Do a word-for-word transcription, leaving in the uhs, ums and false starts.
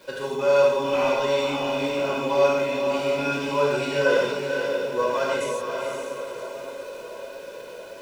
باب عظيم من أبواب الإيمان والهداية. وقد